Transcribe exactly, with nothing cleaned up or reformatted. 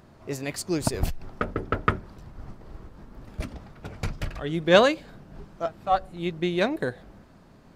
is an exclusive. Are you Billy? I thought you'd be younger.